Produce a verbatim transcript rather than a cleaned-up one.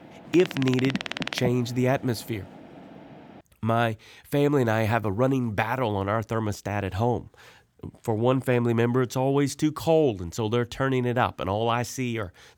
If needed, change the atmosphere. My family and I have a running battle on our thermostat at home. For one family member, it's always too cold, and so they're turning it up, and all I see are